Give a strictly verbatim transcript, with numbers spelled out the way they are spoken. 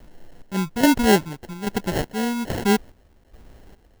and bent over to look at the strange shape